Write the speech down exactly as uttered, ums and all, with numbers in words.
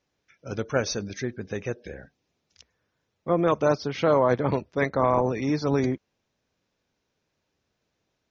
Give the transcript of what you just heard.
uh, the press and the treatment they get there. Well, Milt, that's a show I don't think I'll easily